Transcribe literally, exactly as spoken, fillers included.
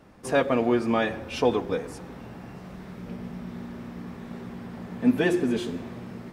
What's happened with my shoulder blades? In this position,